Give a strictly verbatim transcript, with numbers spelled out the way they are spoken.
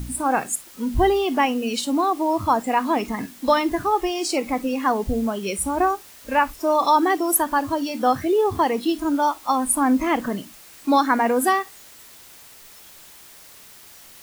ساراست. پل بین شما و خاطره هایتان. با انتخاب شرکت هواپیمایی سارا رفت و آمد و سفرهای داخلی و خارجیتان را آسان تر کنید. ماه همه روزه